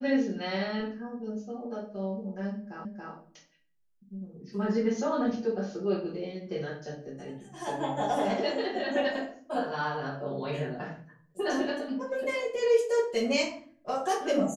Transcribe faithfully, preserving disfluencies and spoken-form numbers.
そうですね。多分そうだと思う。なんか、なんか、うん、真面目そうな人がすごいグレーンってなっちゃってたりとかするので、そうだなぁなと思いながら。そう、人と見慣れてる人ってね、分かってま